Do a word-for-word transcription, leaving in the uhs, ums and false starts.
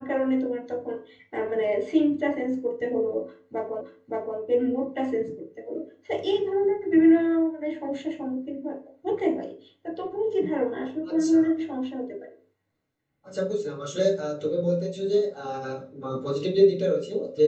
কারণে তোমার তখন মানে সিনটা চেঞ্জ করতে হলো বা বা গল্পের মোডটা চেঞ্জ করতে হলো। এই ধরনের বিভিন্ন মানে সমস্যার সম্মুখীন হতে হয়। তা তোমার কি ধারণা আসলে কোন ধরনের সমস্যা হতে পারে? আচ্ছা, বুঝলাম। আসলে আহ, তোকে বলতে চাইছো যে পজিটিভ যে দিকটা রয়েছে, যে